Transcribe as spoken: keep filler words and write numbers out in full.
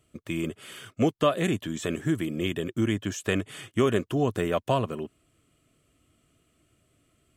mutta erityisen hyvin niiden yritysten, joiden tuote ja palvelu